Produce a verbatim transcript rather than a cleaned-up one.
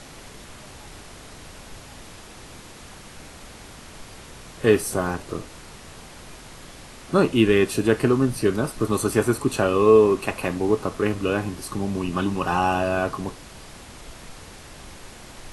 Exacto. No, y de hecho, ya que lo mencionas, pues no sé si has escuchado que acá en Bogotá, por ejemplo, la gente es como muy malhumorada, como